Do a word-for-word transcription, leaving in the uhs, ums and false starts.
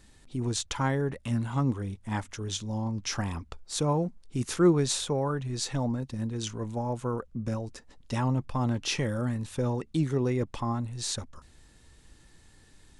He was tired and hungry after his long tramp, so he threw his sword, his helmet, and his revolver belt down upon a chair and fell eagerly upon his supper.